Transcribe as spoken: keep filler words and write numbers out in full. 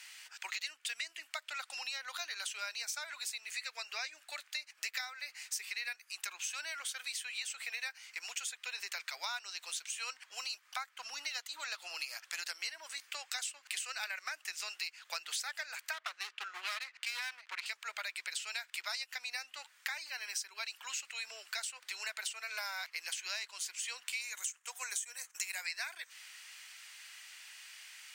porque tiene un tremendo impacto en las comunidades locales. La ciudadanía sabe lo que significa cuando hay un corte de cable, se generan interrupciones en los servicios y eso genera en muchos sectores de Talcahuano, de Concepción, un impacto muy negativo en la comunidad. Pero también hemos visto casos que son alarmantes, donde cuando sacan las tapas de estos lugares, quedan, por ejemplo, para que personas que vayan caminando caigan en ese lugar. Incluso tuvimos un caso de una persona en la, en la ciudad de Concepción que resultó con lesiones de gravedad.